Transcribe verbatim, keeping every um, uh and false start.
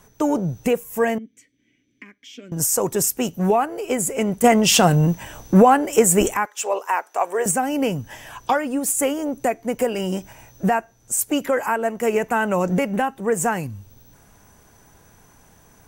two different actions, so to speak. One is intention, one is the actual act of resigning. Are you saying technically that Speaker Alan Cayetano did not resign?